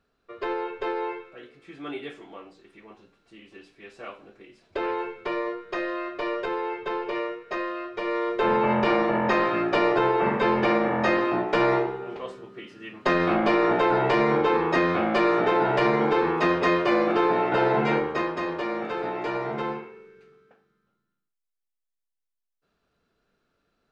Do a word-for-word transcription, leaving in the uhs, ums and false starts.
But you can choose many different ones if you wanted to use this for yourself in a piece. Or gospel pieces even.